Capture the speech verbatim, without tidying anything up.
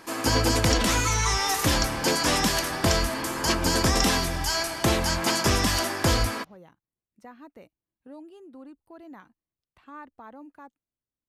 ᱡᱟᱦᱟᱸᱛᱮ ᱨᱚᱝᱜᱤᱱ ᱫᱩᱨᱤᱵ ᱠᱚᱨᱮᱱᱟᱜ ᱛᱷᱟᱨ ᱯᱟᱨᱚᱢ ᱠᱟᱛᱮ